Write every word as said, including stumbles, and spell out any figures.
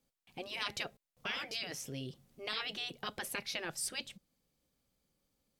and you have to arduously navigate up a section of switch